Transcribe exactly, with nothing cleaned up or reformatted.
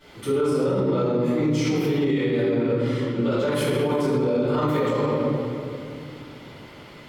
تنزل الحين تشوفي الاتراكشن بوينت الاهم في الجو.